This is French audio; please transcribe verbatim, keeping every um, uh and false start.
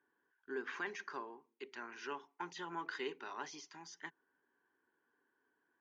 Le Frenchcore est un genre entièrement créé par assistance informatique.